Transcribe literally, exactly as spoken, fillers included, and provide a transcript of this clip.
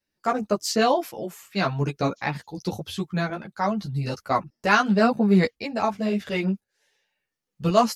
Kan ik dat zelf of ja, moet ik dan eigenlijk toch op zoek naar een accountant die dat kan? Daan, welkom weer in de aflevering. Belasting